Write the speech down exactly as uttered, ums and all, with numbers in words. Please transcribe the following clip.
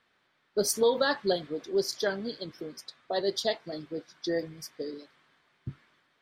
The Slovak language was strongly influenced by the Czech language during this period.